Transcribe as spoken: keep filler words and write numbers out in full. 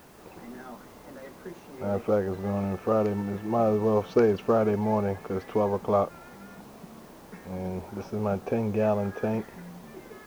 I know, and I appreciate it. Matter of fact, it's going in Friday. It might as well say it's Friday morning because it's twelve o'clock. And this is my ten gallon tank.